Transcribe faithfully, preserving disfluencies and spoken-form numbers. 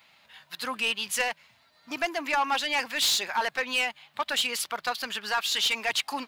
w drugiej lidze. Nie będę mówiła o marzeniach wyższych, ale pewnie po to się jest sportowcem, żeby zawsze sięgać ku